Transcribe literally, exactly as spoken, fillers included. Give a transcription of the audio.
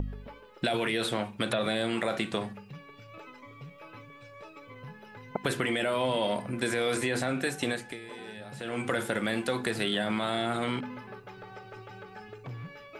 Laborioso, me tardé un ratito. Pues primero, desde dos días antes tienes que hacer un prefermento que se llama